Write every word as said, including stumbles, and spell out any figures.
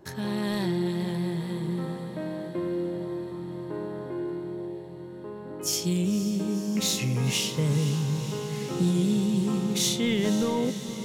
情是深，意是浓。